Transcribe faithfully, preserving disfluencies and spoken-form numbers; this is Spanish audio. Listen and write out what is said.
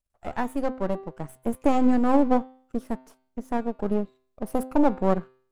ha sido por épocas. Este año no hubo, fíjate, es algo curioso. O sea, es como por